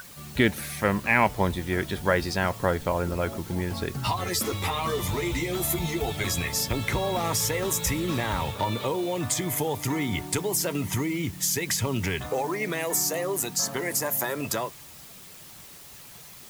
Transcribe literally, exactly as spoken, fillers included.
good from our point of view. It just raises our profile in the local community. Harness the power of radio for your business and call our sales team now on oh one two four three, seven seven three, six hundred or email sales at spirit f m dot com.